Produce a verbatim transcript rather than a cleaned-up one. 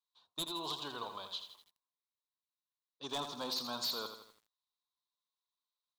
Dit is onze Juggernaut match. Ik denk dat de meeste mensen